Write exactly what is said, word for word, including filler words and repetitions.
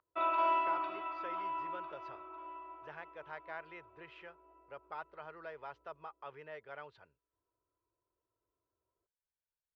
काप्लिक शैली जीवन्त छ, जहाँ कथाकारले दृश्य र पात्रहरूलाई वास्तवमा अभिनय गराउँछन्।